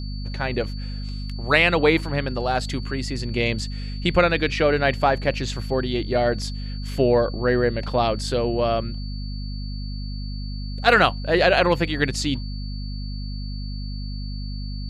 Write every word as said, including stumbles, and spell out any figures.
kind of ran away from him in the last two preseason games. He put on a good show tonight, five catches for forty-eight yards for Ray Ray McCloud. So, um, I don't know. I, I don't think you're going to see